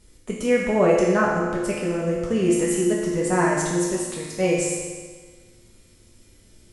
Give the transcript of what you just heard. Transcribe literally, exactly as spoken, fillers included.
The dear boy did not look particularly pleased as he lifted his eyes to his visitor's face.